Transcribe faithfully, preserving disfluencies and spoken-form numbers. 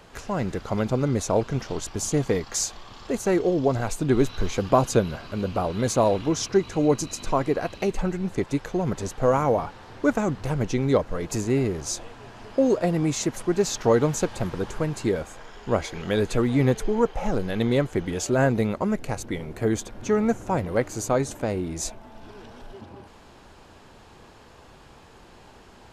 declined to comment on the missile control specifics. They say all one has to do is push a button, and the Bal missile will streak towards its target at eight hundred fifty kilometers per hour, without damaging the operator's ears. All enemy ships were destroyed on September the twentieth. Russian military units will repel an enemy amphibious landing on the Caspian coast during the final exercise phase.